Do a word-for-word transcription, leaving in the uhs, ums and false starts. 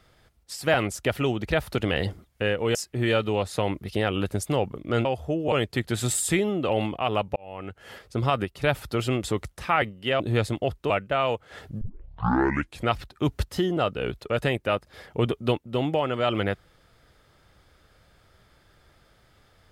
svenska flodkräftor till mig. Eh, och jag, hur jag då som, vilken jävla liten snobb, men jag hår tyckte så synd om alla barn som hade kräftor som såg taggiga, hur jag som åttaåriga och knappt upptinad ut. Och jag tänkte att, och de, de, de barnen var i allmänhet